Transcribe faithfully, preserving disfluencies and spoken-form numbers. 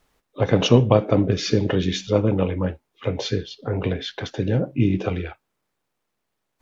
La cançó va també ser enregistrada en alemany, francès, anglès, castellà i italià.